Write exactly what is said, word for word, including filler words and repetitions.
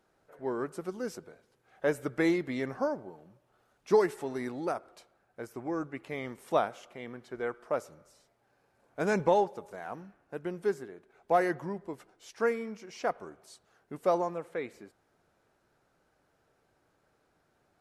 words of Elizabeth as the baby in her womb joyfully leapt as the Word became flesh, came into their presence. And then both of them had been visited by a group of strange shepherds who fell on their faces